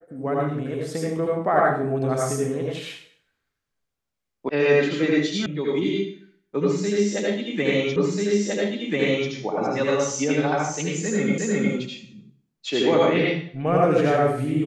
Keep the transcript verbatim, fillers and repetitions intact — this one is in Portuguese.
o alimento sem preocupar, que eu vou dar semente. É, deixa eu ver, tinha que eu vi, eu não sei se é que vende, não sei se é que vende, tipo, as melancia já sem semente, semente. Chegou a ver? Mano, eu já vi